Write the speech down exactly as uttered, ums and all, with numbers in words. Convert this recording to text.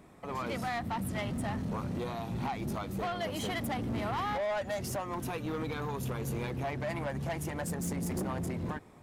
Otherwise, you didn't wear a fascinator. Well, yeah, hatty type thing. Well, look, you should have taken me, alright? Alright, next time we'll take you when we go horse racing, okay? But anyway, the K T M S M C six ninety.